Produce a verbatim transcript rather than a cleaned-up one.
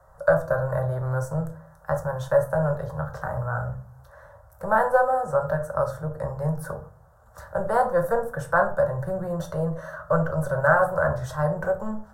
Öfteren erleben müssen, als meine Schwestern und ich noch klein waren. Gemeinsamer Sonntagsausflug in den Zoo. Und während wir fünf gespannt bei den Pinguinen stehen und unsere Nasen an die Scheiben drücken,